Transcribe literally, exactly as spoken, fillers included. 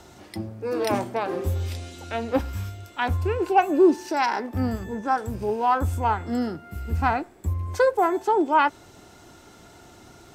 Yeah, thanks. And I think what you said mm. is that it was a lot of fun. Mm. Okay? Super, I'm so glad.